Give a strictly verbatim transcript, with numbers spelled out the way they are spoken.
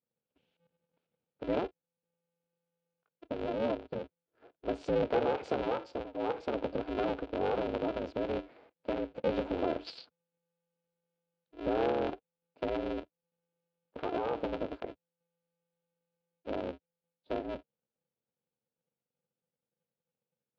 تمام؟ يعني بس كان أحسن وأحسن وأحسن كنت بحبها وكنت أعرف الموضوع بالنسبة لي كانت Age of Empires. ده كان رائع فوق ما تتخيل. يعني شايف